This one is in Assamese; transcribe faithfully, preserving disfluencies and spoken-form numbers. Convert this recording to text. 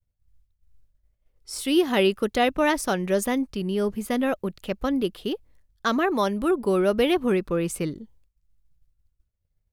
শ্ৰীহাৰিকোটাৰ পৰা চন্দ্ৰযান তিনি অভিযানৰ উৎক্ষেপণ দেখি আমাৰ মনবোৰ গৌৰৱেৰে ভৰি পৰিছিল।